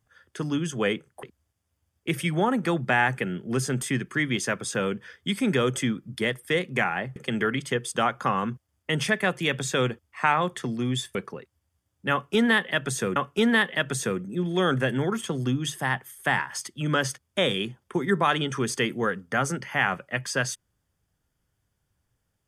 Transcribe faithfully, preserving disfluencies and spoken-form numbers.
to lose weight. If you want to go back and listen to the previous episode, you can go to get fit guy and dirty tips dot com and check out the episode How to Lose Quickly. Now, in that episode, now in that episode, you learned that in order to lose fat fast, you must A, put your body into a state where it doesn't have excess